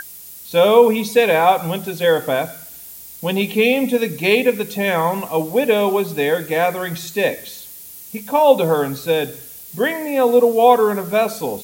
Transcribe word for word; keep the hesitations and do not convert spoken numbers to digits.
So he set out and went to Zarephath. When he came to the gate of the town, a widow was there gathering sticks. He called to her and said, "Bring me a little water in a vessel,